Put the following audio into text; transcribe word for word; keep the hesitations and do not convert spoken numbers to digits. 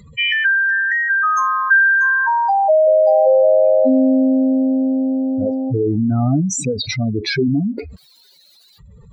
That's pretty nice. Let's try the tree mark.